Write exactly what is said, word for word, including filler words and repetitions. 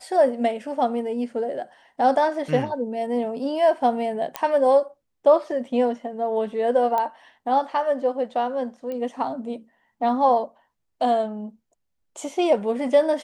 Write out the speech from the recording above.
设计美术方面的艺术类的，然后当时学校嗯里面那种音乐方面的，他们都都是挺有钱的，我觉得吧。然后他们就会专门租一个场地，然后嗯，其实也不是真的。